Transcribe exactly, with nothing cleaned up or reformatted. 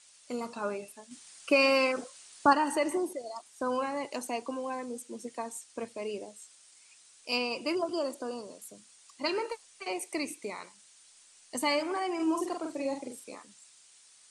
en la cabeza. Que, para ser sincera, son una de, o sea, es como una de mis músicas preferidas. Eh, desde ayer estoy en eso. Realmente es cristiana. O sea, es una de mis músicas preferidas cristianas.